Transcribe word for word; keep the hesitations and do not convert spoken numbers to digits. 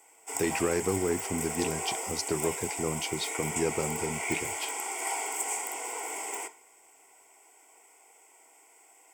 They drive away from the village as the rocket launches from the abandoned village.